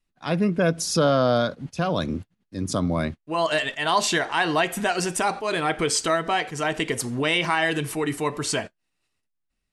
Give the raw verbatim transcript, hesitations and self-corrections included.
I think that's uh, telling in some way. Well, and, and I'll share. I liked that was a top one, and I put a star by it because I think it's way higher than forty-four percent.